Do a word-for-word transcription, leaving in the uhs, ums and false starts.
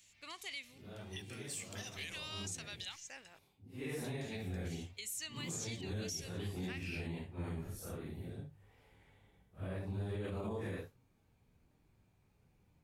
Comment allez-vous ? Eh ben, super. Hello, ça va bien ? Ça va. Et ce mois-ci, nous recevons Rach.